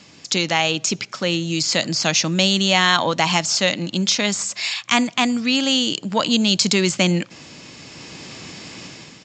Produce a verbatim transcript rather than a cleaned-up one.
Do they typically use certain social media, or they have certain interests? And and really what you need to do is then